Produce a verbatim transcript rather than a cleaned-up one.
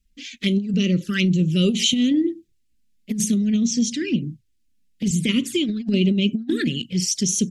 and you better find devotion in someone else's dream, because that's the only way to make money, is to support